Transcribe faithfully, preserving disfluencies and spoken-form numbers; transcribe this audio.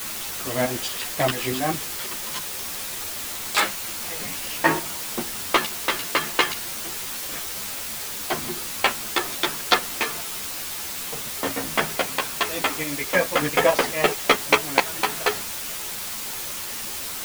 prevent damaging them. Again, be careful with the gas here.